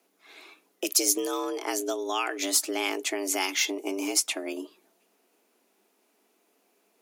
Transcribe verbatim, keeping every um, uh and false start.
It is known as the largest land transaction in history.